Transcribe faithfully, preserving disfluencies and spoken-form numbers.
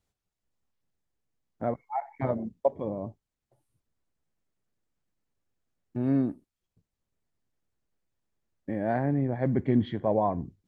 انا بعرفها من فتره. امم يعني بحب كنشي طبعا.